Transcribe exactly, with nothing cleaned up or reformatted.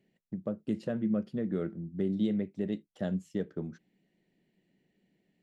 Bak geçen bir makine gördüm. Belli yemekleri kendisi yapıyormuş.